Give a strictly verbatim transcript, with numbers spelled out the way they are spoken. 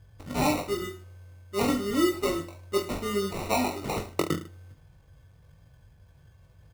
Matthew, what do you think the team said?